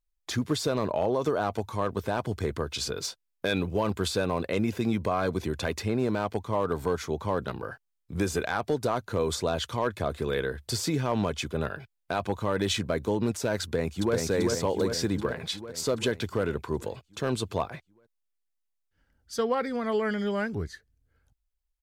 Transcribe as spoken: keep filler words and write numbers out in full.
two percent on all other Apple Card with Apple Pay purchases, and one percent on anything you buy with your titanium Apple Card or virtual card number. Visit apple.co slash card calculator to see how much you can earn. Apple Card issued by Goldman Sachs Bank U S A, Salt Lake City branch. Subject to credit approval. Terms apply. So why do you want to learn a new language?